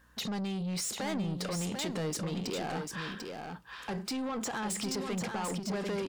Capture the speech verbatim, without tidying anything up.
money you spend on each of those media. I do want to ask you to think about whether